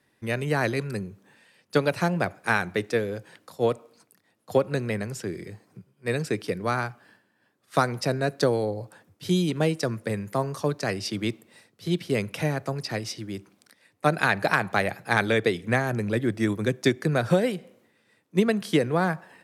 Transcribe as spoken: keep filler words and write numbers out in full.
เงี้ยนิยายเล่มหนึ่งจนกระทั่งแบบอ่านไปเจอโค้ดโค้ดหนึ่งในหนังสือในหนังสือเขียนว่าฟังฉันนะโจพี่ไม่จำเป็นต้องเข้าใจชีวิตพี่เพียงแค่ต้องใช้ชีวิตตอนอ่านก็อ่านไปอ่ะอ่านเลยไปอีกหน้าหนึ่งแล้วอยู่ดิวมันก็จึกขึ้นมาเฮ้ยนี่มันเขียนว่า